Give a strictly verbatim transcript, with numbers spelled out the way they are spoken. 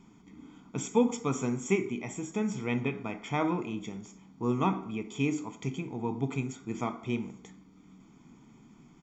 A spokesperson said the assistance rendered by travel agents will not be a case of taking over bookings without payment.